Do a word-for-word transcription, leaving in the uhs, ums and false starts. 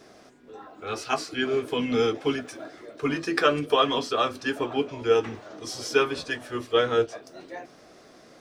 Dass Hassrede von äh, Polit Politikern, vor allem aus der AfD, verboten werden. Das ist sehr wichtig für Freiheit.